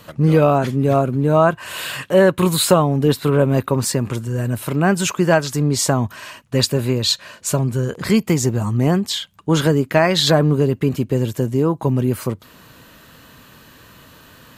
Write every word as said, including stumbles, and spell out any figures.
Melhor, melhor, melhor. A produção deste programa é, como sempre, de Ana Fernandes. Os cuidados de emissão desta vez são de Rita Isabel Mendes. Os radicais, Jaime Nogueira Pinto e Pedro Tadeu, com Maria Flor